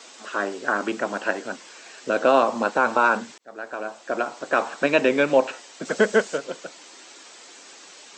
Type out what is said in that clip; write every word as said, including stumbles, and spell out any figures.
ไทยอ่าบินกลับมาไทยก่อนแล้วก็มาสร้างบ้านกลับแล้วกลับแล้วกลับแล้วกลับไม่งั้นเดี๋ยวเงินหมด